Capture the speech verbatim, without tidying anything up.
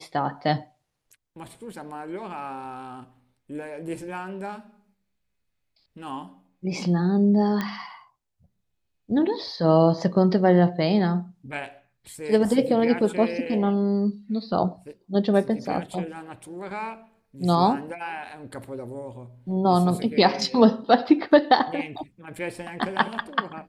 estate. Ma scusa, ma allora l- l'Islanda? No? L'Islanda, non lo so, secondo te vale la pena? Beh, Ti se, devo se dire che ti è uno di quei posti che piace, non, non so, se, non ci ho mai se ti piace pensato. la natura, No? l'Islanda è un capolavoro, nel No, non senso mi piace che molto particolare. niente, non piace neanche la natura.